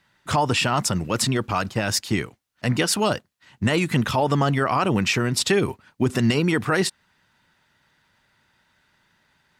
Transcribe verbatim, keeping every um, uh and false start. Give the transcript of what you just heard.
Call the shots on what's in your podcast queue. And guess what? Now you can call them on your auto insurance too with the Name Your Price.